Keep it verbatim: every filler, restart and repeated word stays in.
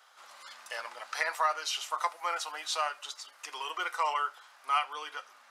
And I'm going to pan fry this just for a couple minutes on each side, just to get a little bit of color, not really to